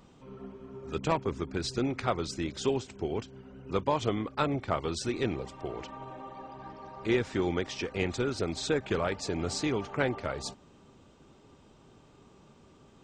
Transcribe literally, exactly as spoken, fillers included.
The top of the piston covers the exhaust port, the bottom uncovers the inlet port. Air fuel mixture enters and circulates in the sealed crankcase.